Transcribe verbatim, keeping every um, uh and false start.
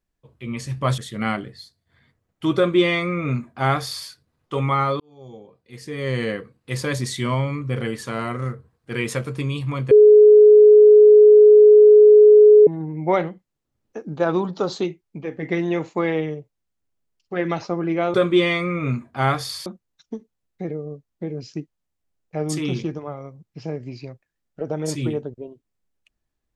en ese espacio profesionales. ¿Tú también has tomado ese, esa decisión de revisar, de revisarte a ti mismo en Mm, Bueno, de adulto sí, de pequeño fue, fue más obligado, también has, pero, pero sí, de adulto sí he sí, tomado esa decisión, pero también fui de sí, pequeño.